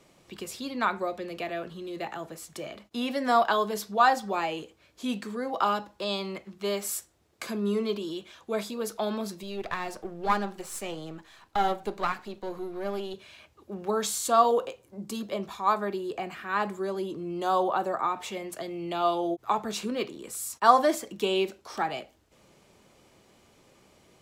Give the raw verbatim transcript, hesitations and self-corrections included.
because he did not grow up in the ghetto and he knew that Elvis did. Even though Elvis was white, he grew up in this community where he was almost viewed as one of the same of the black people who really were so deep in poverty and had really no other options and no opportunities. Elvis gave credit.